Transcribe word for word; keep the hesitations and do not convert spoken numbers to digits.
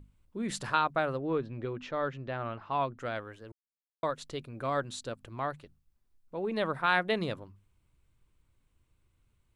We used to hop out of the woods and go charging down on hog drivers and carts taking garden stuff to market, but we never hived any of them.